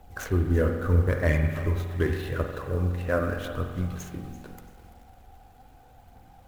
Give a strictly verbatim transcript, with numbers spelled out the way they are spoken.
Wechselwirkung beeinflusst, welche Atomkerne stabil sind.